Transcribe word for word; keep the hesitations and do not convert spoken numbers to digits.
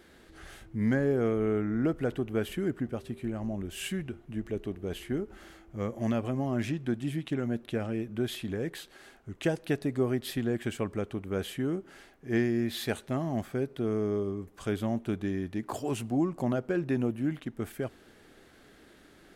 Mais euh, le plateau de Bassieux, et plus particulièrement le sud du plateau de Bassieux, euh, on a vraiment un gîte de dix-huit kilomètres carrés de silex, quatre catégories de silex sur le plateau de Bassieux, et certains en fait euh, présentent des, des grosses boules qu'on appelle des nodules qui peuvent faire